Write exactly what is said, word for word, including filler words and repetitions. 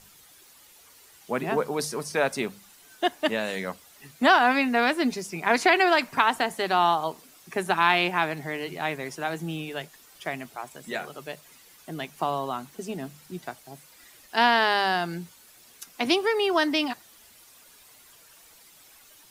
What, yeah. what, what, what stood out to you? Yeah, there you go. No, I mean, that was interesting. I was trying to like process it all because I haven't heard it either. So that was me like trying to process yeah. it a little bit and like follow along because, you know, you talk fast. Um, I think for me, one thing